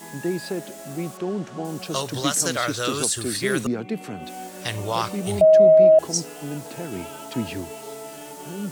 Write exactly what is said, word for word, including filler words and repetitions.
They said, we don't want just oh, to become sisters of the we are different, and walk but we want to be complementary to you.